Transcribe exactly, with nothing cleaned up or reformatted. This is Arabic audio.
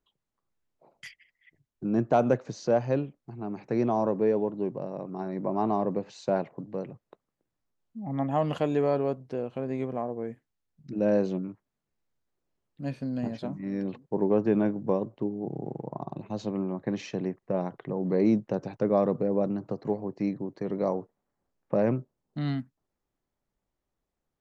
ان انت عندك في الساحل احنا محتاجين عربية برضو، يبقى معنا يبقى معانا عربية في الساحل، خد بالك. احنا نحاول نخلي بقى الواد خالد يجيب العربية. لازم. مية في المية عشان صح. ايه الخروجات هناك برضو، على حسب المكان الشاليه بتاعك، لو بعيد هتحتاج عربية بقى ان انت تروح وتيجي وترجع و- فاهم. امم.